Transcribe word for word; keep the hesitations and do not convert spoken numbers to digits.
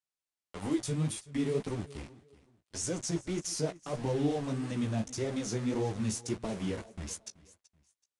Вытянуть вперед руки. Зацепиться обломанными ногтями за неровности поверхности.